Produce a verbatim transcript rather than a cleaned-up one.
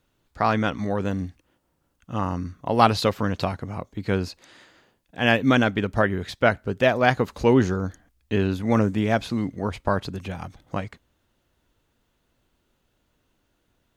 probably meant more than um, a lot of stuff we're going to talk about, because, and it might not be the part you expect, but that lack of closure is one of the absolute worst parts of the job. Like,